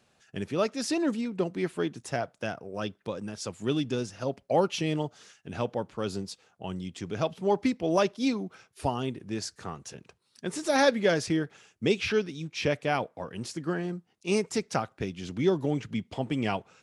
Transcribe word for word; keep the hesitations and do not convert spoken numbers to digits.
And if you like this interview, don't be afraid to tap that like button. That stuff really does help our channel and help our presence on YouTube. It helps more people like you find this content. And since I have you guys here, make sure that you check out our Instagram and TikTok pages. We are going to be pumping out